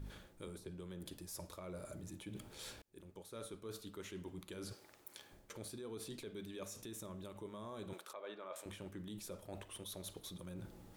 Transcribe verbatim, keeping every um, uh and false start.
Euh, c'est le domaine qui était central à, à mes études. Et donc pour ça, ce poste, il cochait beaucoup de cases. Je considère aussi que la biodiversité, c'est un bien commun, et donc travailler dans la fonction publique, ça prend tout son sens pour ce domaine.